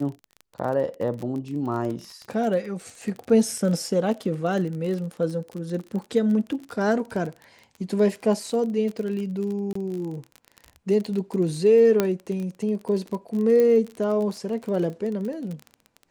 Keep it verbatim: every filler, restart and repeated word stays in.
Cara, é bom demais. Cara, eu fico pensando, será que vale mesmo fazer um cruzeiro? Porque é muito caro, cara. E tu vai ficar só dentro ali do... Dentro do cruzeiro, aí tem, tem coisa pra comer e tal. Será que vale a pena mesmo?